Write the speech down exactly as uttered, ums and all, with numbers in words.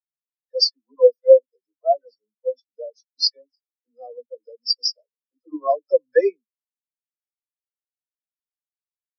esse Grunewald, de várias quantidades suficientes na localidade necessária. O tribunal também